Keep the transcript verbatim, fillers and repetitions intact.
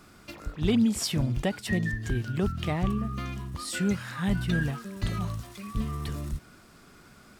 L'émission d'actualité locale sur Radio La.